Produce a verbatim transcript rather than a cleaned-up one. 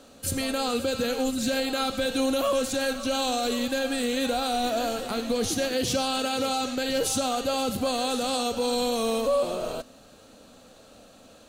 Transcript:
مینال بده اون زینب بدون حسین جایی نمیره. انگشت اشاره رو عمه سادات بالا بود.